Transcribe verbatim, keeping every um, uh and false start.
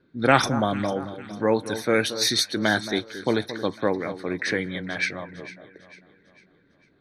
Drahomanov wrote the first systematic political program for Ukrainian national movement.